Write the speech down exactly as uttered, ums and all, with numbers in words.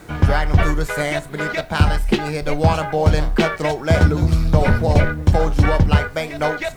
Drag them through the sands beneath the palace. Can you hear the water boiling? Cutthroat let loose. Don't quote, fold you up like banknotes.